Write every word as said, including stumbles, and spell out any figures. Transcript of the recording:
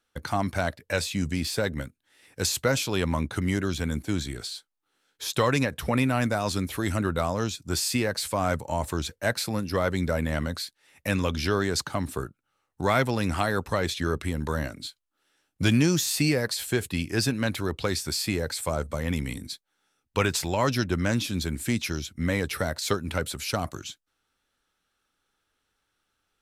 a compact S U V segment, especially among commuters and enthusiasts. Starting at twenty-nine thousand three hundred dollars, the C X five offers excellent driving dynamics and luxurious comfort, rivaling higher-priced European brands. The new C X fifty isn't meant to replace the C X five by any means, but its larger dimensions and features may attract certain types of shoppers.